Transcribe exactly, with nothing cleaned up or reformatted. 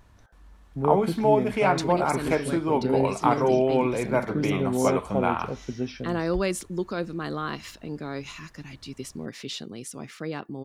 A oes modd i chi anfon archeb swyddogol ar ôl ei dderbyn, os gwelwch yn dda? And I always look over my life and go, how could I do this more efficiently? So I free up more